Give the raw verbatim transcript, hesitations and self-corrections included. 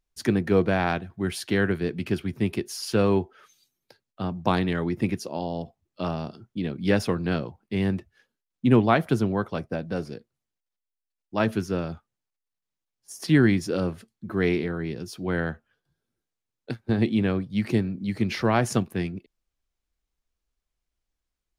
it's going to go bad. We're scared of it because we think it's so uh, binary. We think it's all, uh, you know, yes or no. And, you know, life doesn't work like that, does it? Life is a series of gray areas where, you know, you can, you can try something